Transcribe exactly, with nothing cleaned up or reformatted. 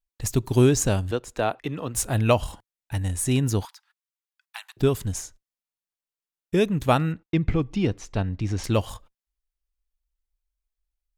desto größer wird da in uns ein Loch, eine Sehnsucht, ein Bedürfnis. Irgendwann implodiert dann dieses Loch.